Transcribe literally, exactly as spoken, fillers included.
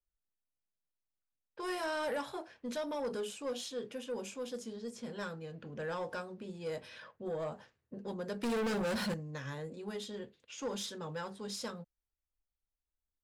对啊，然后你知道吗？我的硕士就是我硕士其实是前两年读的，然后我刚毕业，我我们的毕业论文很难，因为是硕士嘛，我们要做项